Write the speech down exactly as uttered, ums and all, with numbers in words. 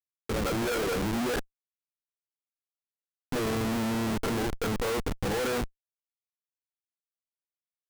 en la vida de la niña.